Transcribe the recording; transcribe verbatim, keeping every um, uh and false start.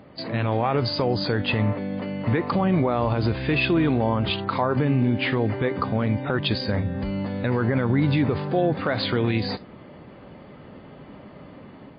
and a lot of soul searching, Bitcoin Well has officially launched carbon neutral Bitcoin purchasing, and we're going to read you the full press release